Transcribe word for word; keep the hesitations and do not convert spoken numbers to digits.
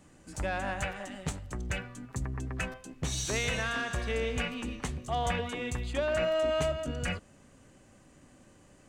sky. Then I take all your troubles.